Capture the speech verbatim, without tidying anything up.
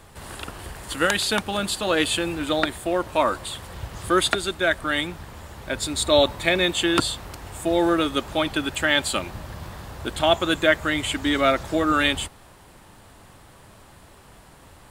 It's a very simple installation. There's only four parts. First is a deck ring that's installed ten inches forward of the point of the transom. The top of the deck ring should be about a quarter inch